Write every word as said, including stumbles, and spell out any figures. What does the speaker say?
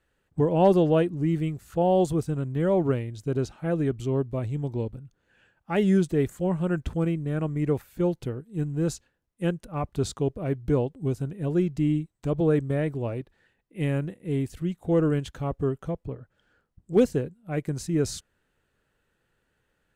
where all the light leaving falls within a narrow range that is highly absorbed by hemoglobin. I used a four hundred twenty nanometer filter in this Ent optoscope I built with an L E D double A mag light and a three quarter inch copper coupler. With it, I can see a